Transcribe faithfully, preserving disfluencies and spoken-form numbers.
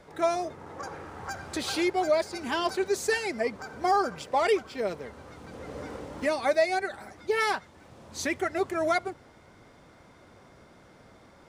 Go. Toshiba, Westinghouse are the same. They merged, bought each other. You know, are they under? Yeah. Secret nuclear weapon?